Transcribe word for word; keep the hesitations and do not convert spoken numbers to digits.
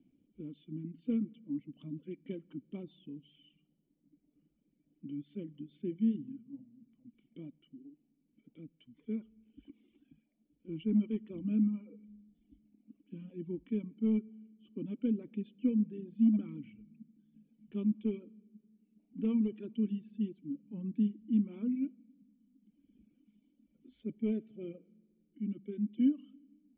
la Semaine Sainte. Bon, je prendrai quelques passos de celle de Séville. Bon, on ne peut pas tout, on peut pas tout faire. J'aimerais quand même bien évoquer un peu ce qu'on appelle la question des images. Quand euh, dans le catholicisme on dit image, ça peut être une peinture,